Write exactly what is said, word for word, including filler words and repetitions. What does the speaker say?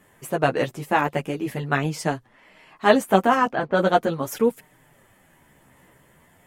بسبب ارتفاع تكاليف المعيشة. هل استطاعت أن تضغط المصروف